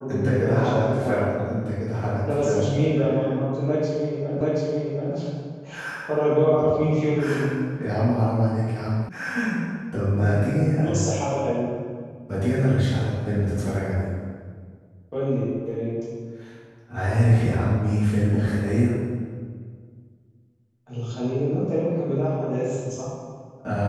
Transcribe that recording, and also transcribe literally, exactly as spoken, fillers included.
انت كده حرقت فعلا، انت كده حرقت لا بس فعلا. مش مين بقى، ما ما قلتلكش مين، ما قلتلكش مين عشان اتفرج واعرف مين فيهم ال... يا عم حرام عليك يا عم. طب ما تيجي مين السحابة دي. ما تيجي انا ارشح لك فيلم تتفرج عليه. قول لي يا ريت. عارف يا عمي فيلم الخلية؟ الخلية ده تقريبا كان بتاع أحمد عز صح؟